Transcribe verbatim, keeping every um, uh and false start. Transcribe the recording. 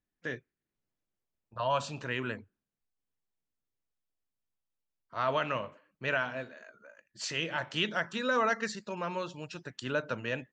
Sí. No, es increíble. Ah, bueno, mira, el- sí, aquí, aquí la verdad que sí tomamos mucho tequila también.